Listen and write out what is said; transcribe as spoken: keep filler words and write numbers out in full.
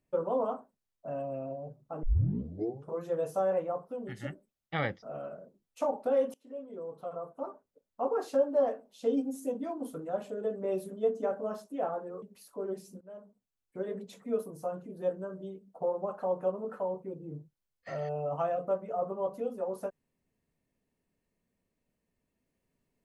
ama e, hani proje vesaire yaptığım Hı hı. için Evet. e, çok da etkilemiyor o taraftan. Ama sen de şeyi hissediyor musun ya, şöyle mezuniyet yaklaştı ya, hani o psikolojisinden şöyle bir çıkıyorsun, sanki üzerinden bir koruma kalkanı mı kalkıyor diyeyim. E, hayata bir adım atıyoruz ya, o